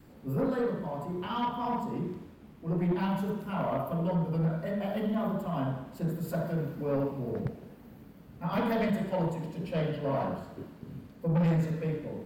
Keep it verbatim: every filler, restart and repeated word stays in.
the Labour Party, our party, will have been out of power for longer than at any other time since the Second World War. Now, I came into politics to change lives for millions of people.